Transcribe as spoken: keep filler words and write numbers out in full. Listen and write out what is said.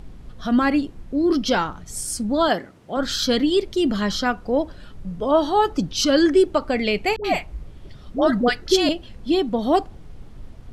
हमारी ऊर्जा, स्वर और शरीर की भाषा को बहुत जल्दी पकड़ लेते हैं और बच्चे ये बहुत